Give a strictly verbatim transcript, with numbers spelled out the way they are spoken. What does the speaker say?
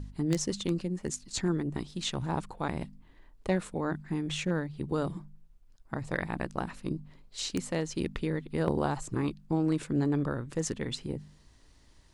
and Missus Jenkins is determined that he shall have quiet. Therefore, I am sure he will," Arthur added, laughing. "She says he appeared ill last night, only from the number of visitors he had